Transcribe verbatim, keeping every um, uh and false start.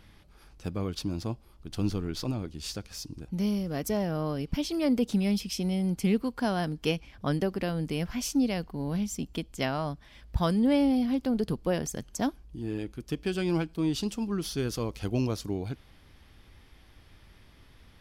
대박을 치면서 그 전설을 써나가기 시작했습니다. 네, 맞아요. 팔십 년대 김현식 씨는 들국화와 함께 언더그라운드의 화신이라고 할 수 있겠죠. 번외 활동도 돋보였었죠? 예, 그 대표적인 활동이 신촌블루스에서 개공가수로 활